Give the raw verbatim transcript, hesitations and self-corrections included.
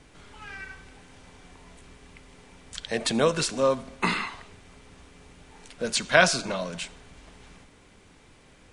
And to know this love that surpasses knowledge